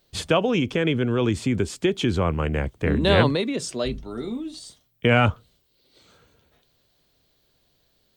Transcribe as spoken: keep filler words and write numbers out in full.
Stubble, you can't even really see the stitches on my neck there, No, Jen. Maybe a slight bruise? Yeah.